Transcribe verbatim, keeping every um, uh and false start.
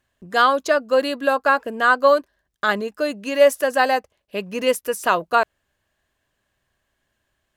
गांवच्या गरीब लोकांक नागोवन आनिकय गिरेस्त जाल्यात हे गिरेस्त सावकार.